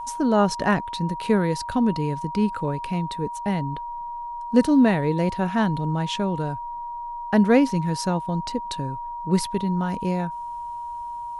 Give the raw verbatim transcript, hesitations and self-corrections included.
As the last act in the curious comedy of the decoy came to its end, little Mary laid her hand on my shoulder, and raising herself on tiptoe, whispered in my ear,